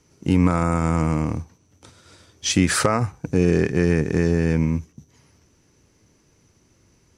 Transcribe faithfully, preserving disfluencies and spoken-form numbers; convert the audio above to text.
עם השאיפה